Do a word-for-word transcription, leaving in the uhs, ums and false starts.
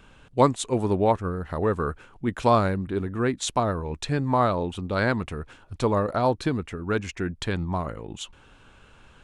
Once over the water, however, we climbed in a great spiral ten miles in diameter until our altimeter registered ten miles.